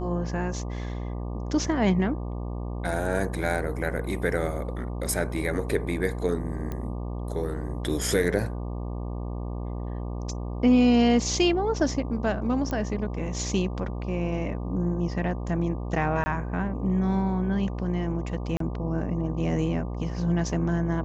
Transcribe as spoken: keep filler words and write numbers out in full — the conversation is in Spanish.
cosas. Tú sabes, ¿no? Ah, claro, claro. Y pero, o sea, digamos que vives con, con tu suegra. Eh, sí, vamos a decir, va- vamos a decir lo que sí, porque mi suegra también trabaja, no, no dispone de mucho tiempo en el día a día, quizás una semana